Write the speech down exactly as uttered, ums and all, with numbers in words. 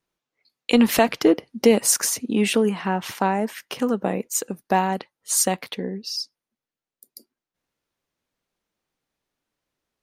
Infected disks usually have five kilobytes of bad sectors.